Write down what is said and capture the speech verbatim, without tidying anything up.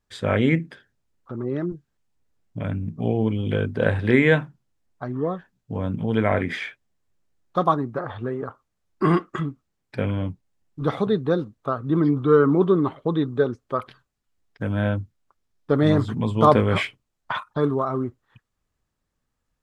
سعيد. تمام. وهنقول الدقهلية. ايوه. وهنقول العريش. طبعا الدقهلية. تمام. دي حوض الدلتا، دي من د- مدن حوض الدلتا. تمام. تمام. مظ- مظبوط يا طب باشا. حلو قوي.